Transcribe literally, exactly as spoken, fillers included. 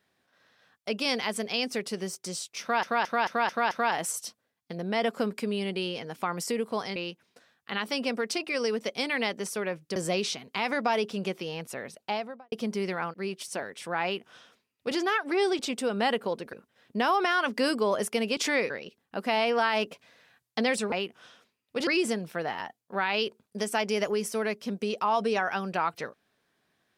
Again, as an answer to this distrust trust in the medical community and the pharmaceutical industry, and I think in particularly with the internet, this sort of digitization. Everybody can get the answers. Everybody can do their own research, right? Which is not really true to a medical degree. No amount of Google is going to get true, okay? Like, and there's a right, which is a reason for that, right? This idea that we sort of can be all be our own doctor.